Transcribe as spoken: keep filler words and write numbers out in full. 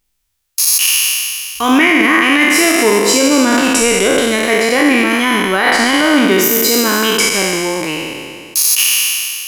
Omena en achiel kuom chiemo ma kitedo to nyaka jirani ma nyandwat nyalo winjo suche mamit kaluonge